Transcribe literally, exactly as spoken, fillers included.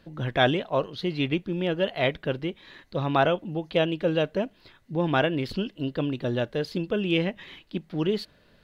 घटा ले और उसे जीडीपी में अगर ऐड कर दे तो हमारा वो क्या निकल जाता है, वो हमारा नेशनल इनकम निकल जाता है। सिंपल ये है कि पूरे